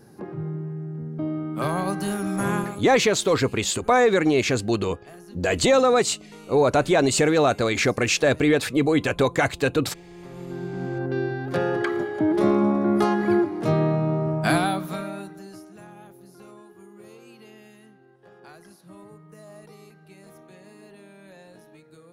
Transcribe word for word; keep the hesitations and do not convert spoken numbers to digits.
Я сейчас тоже приступаю, вернее, сейчас буду доделывать. Вот, от Яны Сервелатовой еще прочитаю «Привет, не будет», а то как-то тут...